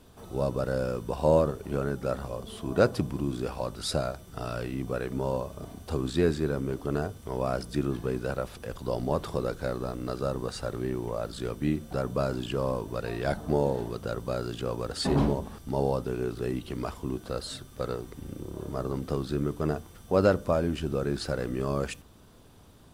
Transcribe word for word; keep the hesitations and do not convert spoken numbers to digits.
و برای بهار یعنی در صورت بروز حادثه ای برای ما توضیح زیره میکنه و از دیروز به این طرف اقدامات خود کردن نظر به سروی و ارزیابی. در بعض جا برای یک ماه و در بعض جا برای سه ماه مواد غذایی که مخلوط است برای مردم توزیع میکنه و در پهلوش داره سر میاشت